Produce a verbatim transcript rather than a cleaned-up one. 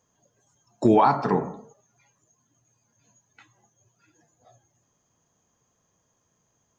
cuatro,